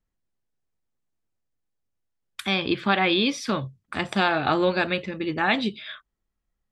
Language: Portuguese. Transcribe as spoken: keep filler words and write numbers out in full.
É, e fora isso, essa alongamento e mobilidade.